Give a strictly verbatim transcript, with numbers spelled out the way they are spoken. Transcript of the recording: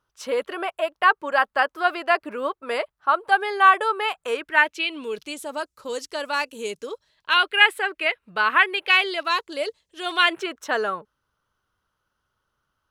क्षेत्रमे एकटा पुरातत्वविदक रूपमे, हम तमिलनाडुमे एहि प्राचीन मूर्तिसभक खोज करबाक हेतु आ ओकरा सबकेँ बाहर निकालि लेबाक लेल रोमांचित छलहुँ।